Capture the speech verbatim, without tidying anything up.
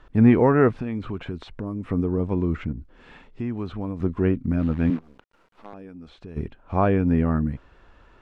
In the order of things which had sprung from the Revolution, he was one of the great men of England, high in the state, high in the army.